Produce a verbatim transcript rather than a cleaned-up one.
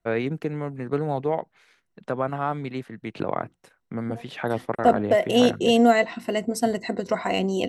فيمكن بالنسبة له موضوع، طب انا هعمل ايه في البيت لو قعدت، ما ما فيش حاجة اتفرج طب عليها، مفيش حاجة ايه ايه اعملها. نوع الحفلات مثلا اللي تحب تروحها يعني؟